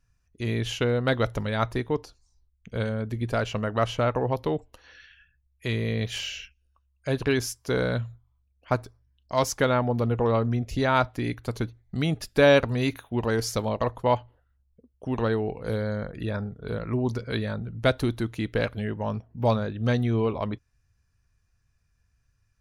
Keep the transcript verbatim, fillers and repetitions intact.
és megvettem a játékot, digitálisan megvásárolható, és egyrészt hát azt kell elmondani róla, mint játék, tehát hogy mint termék kurva össze van rakva, kurva jó ilyen, load, ilyen betöltőképernyő van, van egy manual, amit